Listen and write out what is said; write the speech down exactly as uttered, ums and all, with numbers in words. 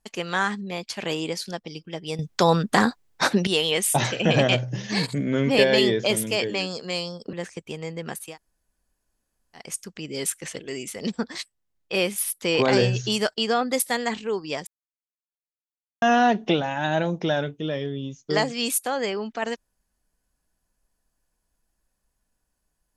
que más me ha hecho reír es una película bien tonta, bien este, me- Nunca hay me- eso, es nunca que hay eso. me, me- las que tienen demasiada estupidez que se le dicen, ¿no? Este, ¿Cuál ay, ¿y, es? dó- y dónde están las rubias? Ah, claro, claro que la he ¿Las has visto. visto de un par de...